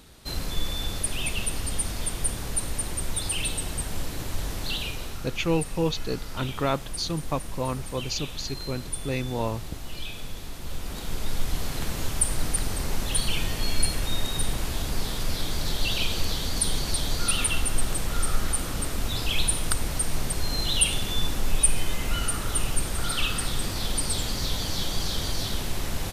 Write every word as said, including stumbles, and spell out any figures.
The troll posted and grabbed some popcorn for the subsequent flame war.